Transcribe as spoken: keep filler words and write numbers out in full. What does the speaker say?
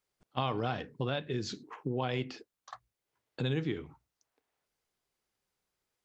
All right. Well, that is quite an interview.